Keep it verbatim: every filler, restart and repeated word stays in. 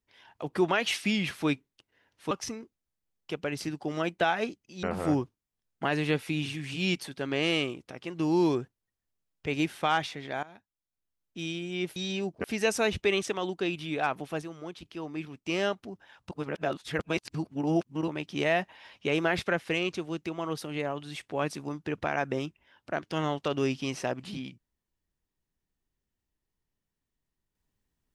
O que eu mais fiz foi foi boxing, que é parecido com Muay Thai, e Kung Aham. Fu. Mas eu já fiz Jiu-Jitsu também, Taekwondo, peguei faixa já. E, e eu fiz essa experiência maluca aí de, ah, vou fazer um monte aqui ao mesmo tempo, procurar como é que é, e aí mais pra frente eu vou ter uma noção geral dos esportes e vou me preparar bem pra me tornar um lutador aí, quem sabe, de